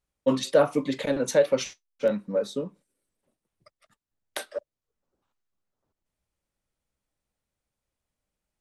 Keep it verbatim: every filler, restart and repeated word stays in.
Und ich darf wirklich keine Zeit verschwenden, weißt du?